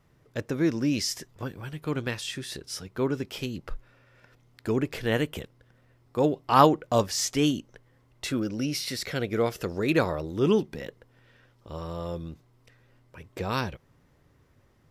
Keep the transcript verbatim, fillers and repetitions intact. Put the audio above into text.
At the very least, why, why not go to Massachusetts? Like, go to the Cape. Go to Connecticut. Go out of state to at least just kind of get off the radar a little bit. Um, my God.